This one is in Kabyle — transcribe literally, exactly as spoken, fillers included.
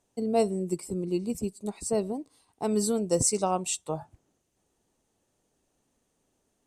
Inelmaden deg temlilit yettneḥsaben amzun d asileɣ amecṭuḥ.